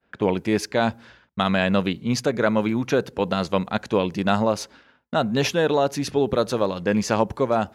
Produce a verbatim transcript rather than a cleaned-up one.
Aktuality bodka es ká. Máme aj nový Instagramový účet pod názvom Aktuality na hlas. Na dnešnej relácii spolupracovala Denisa Hopková.